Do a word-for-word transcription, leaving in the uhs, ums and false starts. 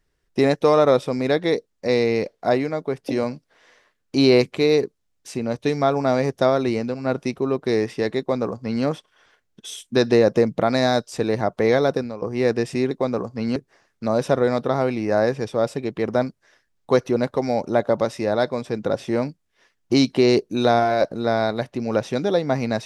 Tienes toda la razón. Mira que eh, hay una cuestión y es que, si no estoy mal, una vez estaba leyendo en un artículo que decía que cuando los niños s- desde a temprana edad se les apega la tecnología, es decir, cuando los niños no desarrollan otras habilidades, eso hace que pierdan cuestiones como la capacidad de la concentración y que la, la la estimulación de la imaginación